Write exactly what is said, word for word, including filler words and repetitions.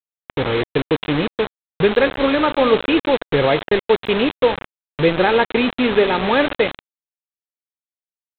pero ahí está el cochinito. Vendrá el problema con los hijos, pero ahí está el cochinito. Vendrá la crisis de la muerte,